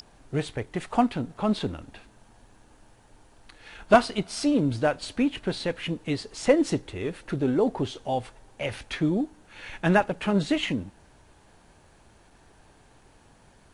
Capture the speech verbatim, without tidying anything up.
respective consonant. Thus it seems that speech perception is sensitive to the locus of F two, and that the transition